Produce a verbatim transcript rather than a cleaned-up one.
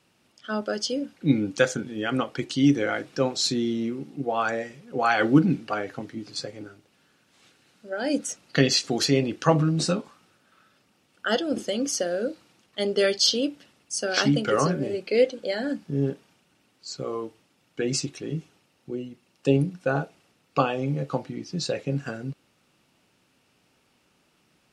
How about you? Mm, definitely. I'm not picky either. I don't see why why I wouldn't buy a computer secondhand. Right. Can you foresee any problems though? I don't think so. And they're cheap, so Cheaper, I think it's really they? good. Yeah. Yeah. So basically, we think that buying a computer second hand